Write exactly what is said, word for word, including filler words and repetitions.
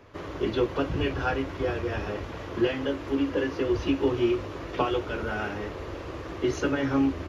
ये जो पथ निर्धारित किया गया है, लैंडर पूरी तरह से उसी को ही फॉलो कर रहा है। इस समय हम